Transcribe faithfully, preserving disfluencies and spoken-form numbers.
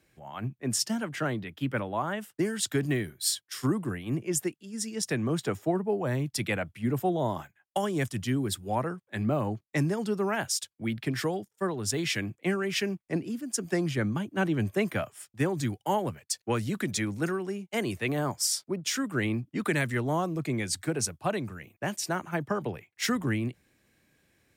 on, instead of trying to keep it alive, there's good news. TruGreen is the easiest and most affordable way to get a beautiful lawn. All you have to do is water and mow, and they'll do the rest. Weed control, fertilization, aeration, and even some things you might not even think of. They'll do all of it, while you can do literally anything else. With TruGreen, you can have your lawn looking as good as a putting green. That's not hyperbole. TruGreen